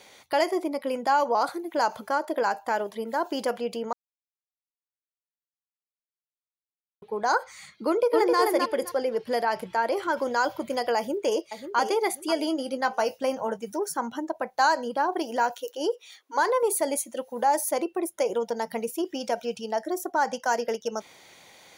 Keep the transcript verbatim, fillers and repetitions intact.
ಕಳೆದ ದಿನಗಳಿಂದ ವಾಹನಗಳ ಅಪಘಾತಗಳಾಗ್ತಾ ಇರೋದ್ರಿಂದ ಪಿಡಬ್ಲ್ಯೂಡಿ ಕೂಡ ಗುಂಡಿಗಳನ್ನ ಸರಿಪಡಿಸುವಲ್ಲಿ ವಿಫಲರಾಗಿದ್ದಾರೆ ಹಾಗೂ ನಾಲ್ಕು ದಿನಗಳ ಹಿಂದೆ ಅದೇ ರಸ್ತೆಯಲ್ಲಿ ನೀರಿನ ಪೈಪ್ಲೈನ್ ಒಡೆದಿದ್ದು ಸಂಬಂಧಪಟ್ಟ ನೀರಾವರಿ ಇಲಾಖೆಗೆ ಮನವಿ ಸಲ್ಲಿಸಿದರೂ ಕೂಡ ಸರಿಪಡಿಸದೇ ಇರುವುದನ್ನು ಖಂಡಿಸಿ ಪಿಡಬ್ಲ್ಯೂಡಿ ನಗರಸಭಾ ಅಧಿಕಾರಿಗಳಿಗೆ